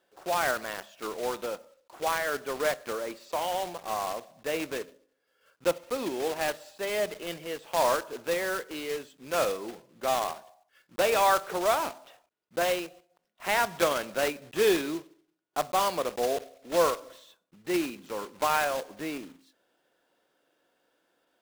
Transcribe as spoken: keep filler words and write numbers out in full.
choir master or the choir director, a psalm of David. The fool has said in his heart, there is no God. They are corrupt. They have done, they do abominable works, deeds, or vile deeds.